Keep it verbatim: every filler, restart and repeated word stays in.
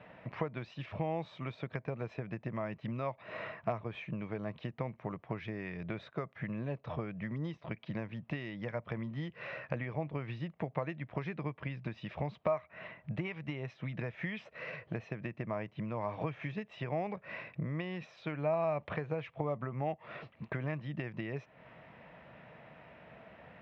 Fois de Six France, le secrétaire de la C F D T Maritime Nord a reçu une nouvelle inquiétante pour le projet de Scop, une lettre du ministre qui l'invitait hier après-midi à lui rendre visite pour parler du projet de reprise de Six France par D F D S Louis Dreyfus. La C F D T Maritime Nord a refusé de s'y rendre, mais cela présage probablement que lundi D F D S